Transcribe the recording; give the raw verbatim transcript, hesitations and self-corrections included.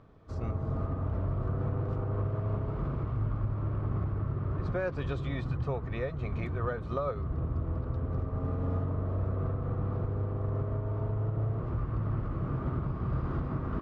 It's fair to just use the torque of the engine, keep the revs low.